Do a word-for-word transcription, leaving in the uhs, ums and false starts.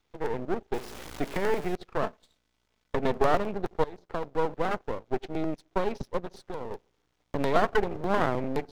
and Rufus to carry his cross. And they brought him to the place called Golgotha, which means place of a skull. And they offered him wine mixed